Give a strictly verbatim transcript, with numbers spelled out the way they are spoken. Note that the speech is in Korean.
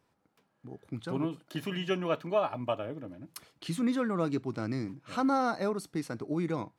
뭐 공짜 또는 기술 이전료 같은 거 안 받아요 그러면은? 기술 이전료라기보다는 네. 하나 에어로스페이스한테 오히려